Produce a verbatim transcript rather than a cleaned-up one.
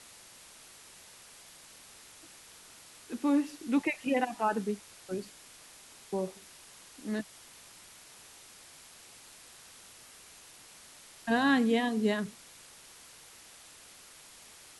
Pois, do que é que era a Barbie? Pois, porra, mas ah, yeah, yeah.